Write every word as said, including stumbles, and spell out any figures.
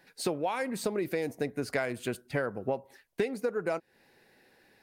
So why do so many fans think this guy is just terrible? Well, things that are done